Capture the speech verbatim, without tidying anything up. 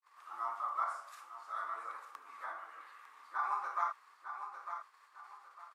tanggal empat belas secara melihat signifikan. Namun tetap, namun tetap, namun tetap.